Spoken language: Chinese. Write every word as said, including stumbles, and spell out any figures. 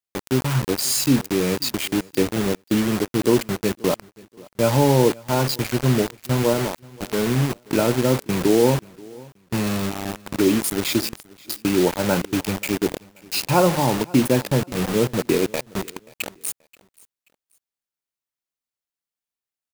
就是它很多细节其实结合你的第一印不会都呈现出来。然后它其实跟魔术相关嘛，能了解到挺多嗯有意思的事情，所以我还蛮推荐这个的。其他的话我们可以再看看有没有什么别的感觉。